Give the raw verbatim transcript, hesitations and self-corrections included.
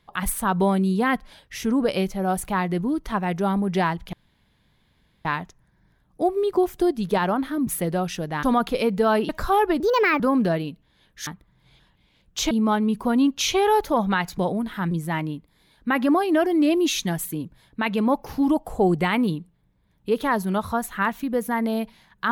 عصبانیت شروع به اعتراض کرده بود توجهمو جلب کرد. او میگفت و دیگران هم صدا شدن. شما که ادعای کار به دین مردم دارین، چه ایمان میکنین؟ چرا تهمت با اون هم میزنین؟ مگه ما اینا رو نمیشناسیم؟ مگه ما کور و کودنیم؟ یکی از اونا خواست حرفی بزنه